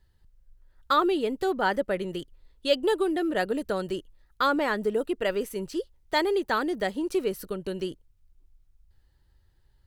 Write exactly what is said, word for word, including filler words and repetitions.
ఆమె ఎంతో బాధపడింది. యజ్ఞగుండం రగులుతోంది. ఆమె అందులోకి ప్రవేశించి తనని తాను దహించి వేసుకుంటుంది.